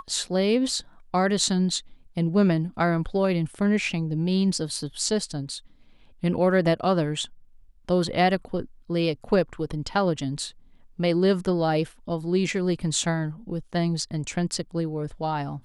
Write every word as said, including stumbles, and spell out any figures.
Slaves, artisans, and women are employed in furnishing the means of subsistence in order that others, those adequately equipped with intelligence, may live the life of leisurely concern with things intrinsically worthwhile.